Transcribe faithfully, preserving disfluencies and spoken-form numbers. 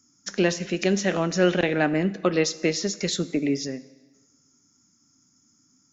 Es classifiquen segons el reglament o les peces que s'utilitzen.